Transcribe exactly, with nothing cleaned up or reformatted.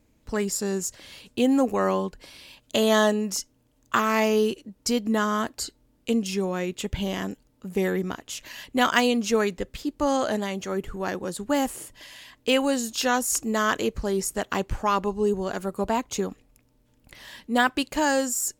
places in the world, and I did not enjoy Japan very much. Now, I enjoyed the people and I enjoyed who I was with. It was just not a place that I probably will ever go back to. Not because